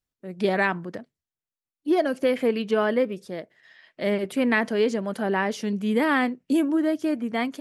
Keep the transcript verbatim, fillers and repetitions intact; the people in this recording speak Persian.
گرم بوده. یه نکته خیلی جالبی که توی نتایج مطالعهشون دیدن این بوده که دیدن که